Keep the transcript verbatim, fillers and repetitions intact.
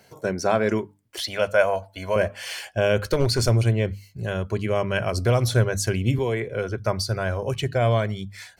v závěru tříletého vývoje. K tomu se samozřejmě podíváme a zbilancujeme celý vývoj, zeptám se na jeho očekávání,